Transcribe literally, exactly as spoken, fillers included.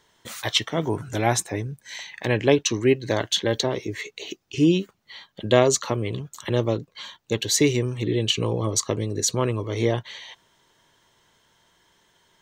at Chicago the last time, and I'd like to read that letter. If he does come in, I never get to see him. He didn't know I was coming this morning over here.